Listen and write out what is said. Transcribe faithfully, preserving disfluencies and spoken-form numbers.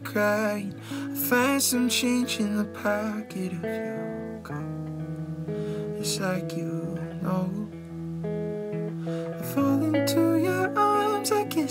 crying. I find some change in the pocket of your coat. It's like you know I fall into your arms, I guess.